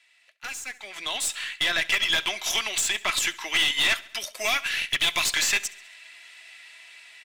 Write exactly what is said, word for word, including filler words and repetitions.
à sa convenance et à laquelle il a donc renoncé par ce courrier hier. Pourquoi? Eh bien parce que cette